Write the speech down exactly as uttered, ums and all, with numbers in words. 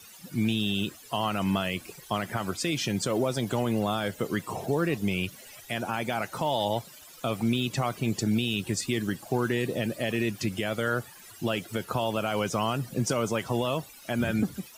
me on a mic on a conversation. So it wasn't going live, but recorded me. And I got a call of me talking to me because he had recorded and edited together like the call that I was on. And so I was like, hello. And then